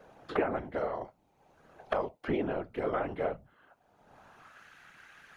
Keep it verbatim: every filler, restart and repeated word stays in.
Galangal, Alpino Galanga,